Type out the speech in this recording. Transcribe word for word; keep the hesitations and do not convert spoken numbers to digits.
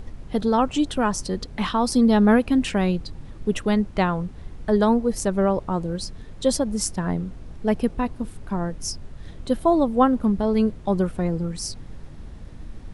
had largely trusted a house in the American trade, which went down, along with several others, just at this time, like a pack of cards, the fall of one compelling other failures.